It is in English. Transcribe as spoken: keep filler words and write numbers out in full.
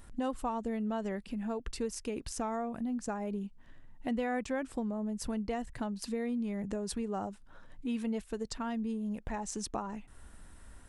No father and mother can hope to escape sorrow and anxiety, and there are dreadful moments when death comes very near those we love, even if for the time being it passes by.